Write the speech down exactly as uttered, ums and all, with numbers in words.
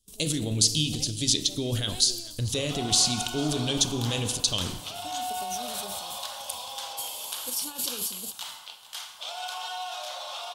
Everyone was eager to visit Gore House, and there they received all the notable men of the time.